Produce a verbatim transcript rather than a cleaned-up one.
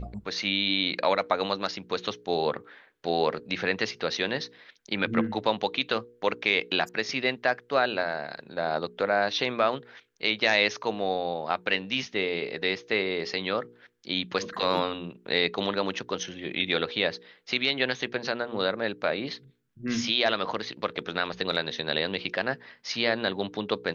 pues sí, ahora pagamos más impuestos por, por diferentes situaciones y me Ujú. preocupa un poquito porque la presidenta actual, la, la doctora Sheinbaum, ella es como aprendiz de, de este señor y pues Ok. con, eh, comulga mucho con sus ideologías. Si bien yo no estoy pensando en mudarme del país, Ujú. sí, a lo mejor, sí, porque pues nada más tengo la nacionalidad mexicana, sí en algún punto